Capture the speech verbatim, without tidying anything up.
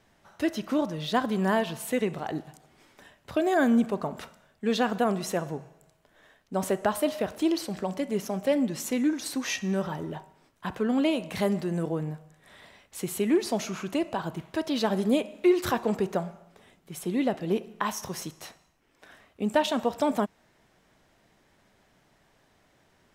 Petit cours de jardinage cérébral. Prenez un hippocampe, le jardin du cerveau. Dans cette parcelle fertile sont plantées des centaines de cellules souches neurales. Appelons-les graines de neurones. Ces cellules sont chouchoutées par des petits jardiniers ultra compétents, des cellules appelées astrocytes. Une tâche importante